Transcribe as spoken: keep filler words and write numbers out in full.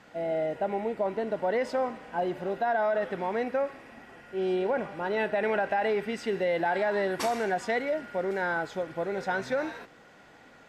Eh, estamos muy contentos por eso, a disfrutar ahora este momento. Y bueno, mañana tenemos la tarea difícil de largar del fondo en la serie por una, por una sanción.